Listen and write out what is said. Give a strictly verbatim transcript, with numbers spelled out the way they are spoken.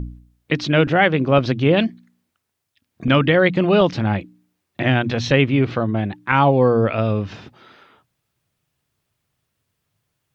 It's no driving gloves again. No Derek and Will tonight. And to save you from an hour of